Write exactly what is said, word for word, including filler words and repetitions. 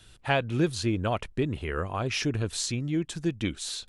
Had Livesey not been here, I should have seen you to the deuce.